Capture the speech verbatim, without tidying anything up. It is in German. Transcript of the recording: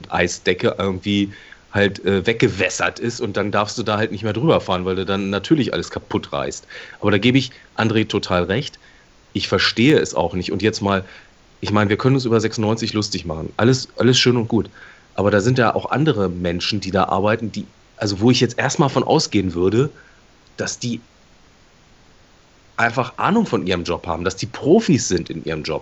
Eisdecke irgendwie halt äh, weggewässert ist und dann darfst du da halt nicht mehr drüber fahren, weil du dann natürlich alles kaputt reißt. Aber da gebe ich André total recht. Ich verstehe es auch nicht. Und jetzt mal, ich meine, wir können uns über sechsundneunzig lustig machen. Alles, alles schön und gut. Aber da sind ja auch andere Menschen, die da arbeiten, die, also wo ich jetzt erstmal von ausgehen würde, dass die einfach Ahnung von ihrem Job haben, dass die Profis sind in ihrem Job.